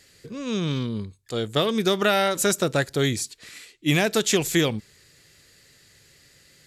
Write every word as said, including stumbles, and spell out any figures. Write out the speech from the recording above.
Hmm, to je veľmi dobrá cesta takto ísť. I natočil film.